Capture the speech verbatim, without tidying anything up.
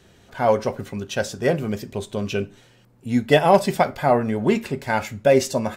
power dropping from the chest at the end of a Mythic Plus dungeon. You get artifact power in your weekly cache based on the